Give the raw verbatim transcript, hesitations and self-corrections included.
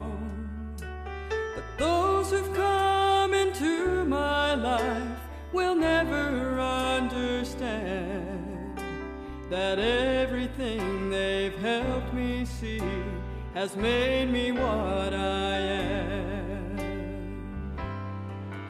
But those who've come into my life will never understand that everything they've helped me see has made me what I am.